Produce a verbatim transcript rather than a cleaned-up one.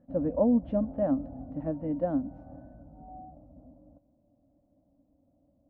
So they all jumped out to have their dance.